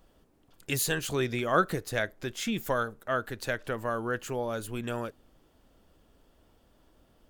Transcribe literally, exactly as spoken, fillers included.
essentially the architect, the chief ar- architect of our ritual as we know it.